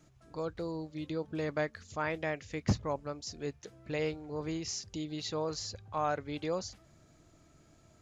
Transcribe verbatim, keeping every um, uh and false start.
Go to video playback, find and fix problems with playing movies, T V shows or videos.